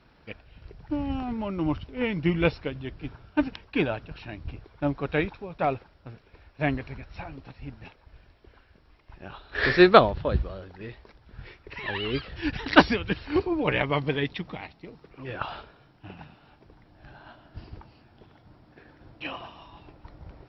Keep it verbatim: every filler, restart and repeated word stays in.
Mondom, most én dülleszkedjek itt. Hát ki látja, senki. De amikor te itt voltál, az rengeteget számított, hidd el. Ja. Azért be van fagyva azért. A jég. Azért morjál már bele egy csukást, jó? Ja. Ja.